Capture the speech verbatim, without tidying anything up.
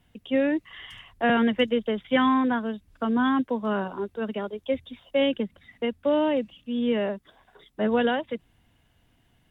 avec eux. Euh, on a fait des sessions d'enregistrement pour euh, un peu regarder qu'est-ce qui se fait, qu'est-ce qui se fait pas. Et puis, euh, ben voilà, c'est